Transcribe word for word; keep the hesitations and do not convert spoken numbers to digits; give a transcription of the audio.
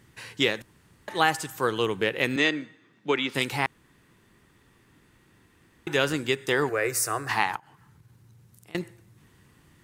Yeah, that lasted for a little bit. And then what do you think happened? He doesn't get their way somehow. And